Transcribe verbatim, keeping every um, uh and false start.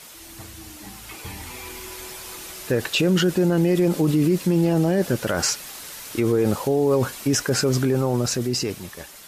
«Так чем же ты намерен удивить меня на этот раз?» И Вейн Хоуэлл искоса взглянул на собеседника.